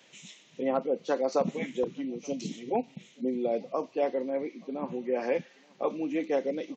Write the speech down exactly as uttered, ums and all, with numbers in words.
तो यहाँ पे अच्छा खासा आपको एक जर्की मोशन देखने को मिल रहा है। तो अब क्या करना है भाई, इतना हो गया है, अब मुझे क्या करना है,